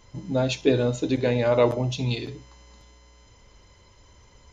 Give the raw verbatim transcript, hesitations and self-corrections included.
na esperança de ganhar algum dinheiro.